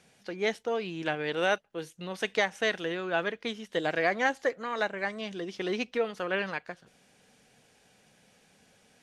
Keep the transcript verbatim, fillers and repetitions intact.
esto y esto, y la verdad, pues no sé qué hacer. Le digo, a ver, ¿qué hiciste? ¿La regañaste? No, la regañé. Le dije, le dije que íbamos a hablar en la casa.